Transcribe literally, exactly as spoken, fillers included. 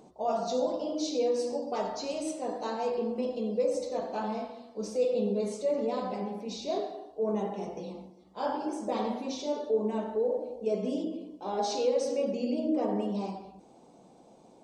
और जो इन शेयर्स को परचेज करता है, इनमें इन्वेस्ट करता है, उसे इन्वेस्टर या बेनिफिशियल ओनर कहते हैं। अब इस बेनिफिशियल ओनर को यदि शेयर्स में डीलिंग करनी है